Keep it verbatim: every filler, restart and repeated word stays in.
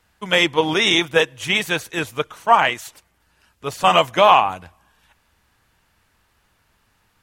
you may believe that Jesus is the Christ, the Son of God.